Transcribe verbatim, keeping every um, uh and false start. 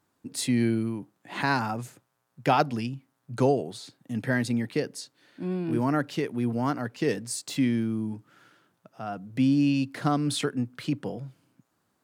to have godly goals in parenting your kids. Mm. We want our kid. We want our kids to uh, become certain people